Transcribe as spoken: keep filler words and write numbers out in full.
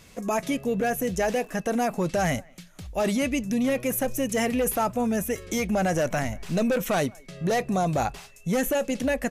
बाकी कोबरा से ज़्यादा खतरनाक होता है और ये भी दुनिया के सबसे जहरीले सांपों में से एक माना जाता है। Number five, black Mamba. यह सांप इतना